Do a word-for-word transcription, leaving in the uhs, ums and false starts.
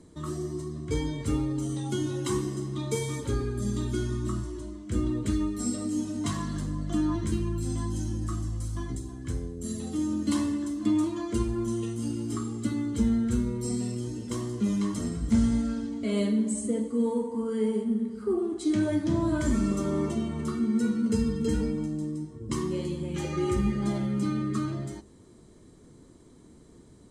Em sẽ cố quên khung trời hoa mộng, ngày hè bên anh